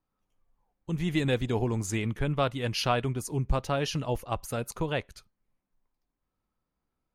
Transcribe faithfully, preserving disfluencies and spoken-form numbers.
Und wie wir in der Wiederholung sehen können, war die Entscheidung des Unparteiischen auf Abseits korrekt.